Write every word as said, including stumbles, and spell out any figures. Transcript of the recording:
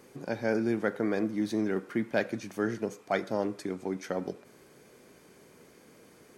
I highly recommend using their prepackaged version of Python to avoid trouble.